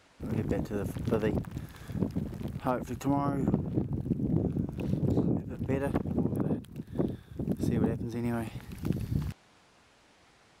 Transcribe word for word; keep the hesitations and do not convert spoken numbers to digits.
I'll get back to the bivvy. Hopefully tomorrow will be a bit better. We'll see what happens anyway.